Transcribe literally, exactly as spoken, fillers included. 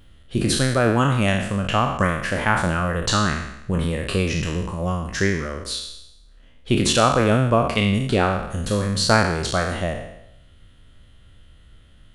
He could swing by one hand from a top branch for half an hour at a time when he had occasion to look along the tree roads. He could stop a young buck in mid-gallop and throw him sideways by the head.